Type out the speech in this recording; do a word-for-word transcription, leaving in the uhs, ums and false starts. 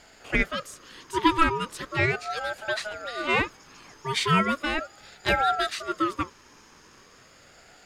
Profits to give them the technology and information we have. We share with them, and we make sure that there's the